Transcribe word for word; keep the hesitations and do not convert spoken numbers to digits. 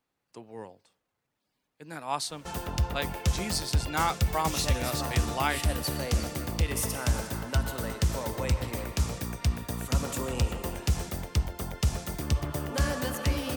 the world. Isn't that awesome? Like, Jesus is not promising us a life. Shadows fade. It is time, not too late for awakening from a dream. None must be